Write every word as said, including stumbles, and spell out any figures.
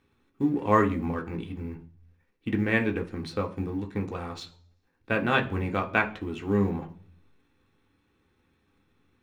Who are you, Martin Eden? He demanded of himself in the looking-glass, that night when he got back to his room.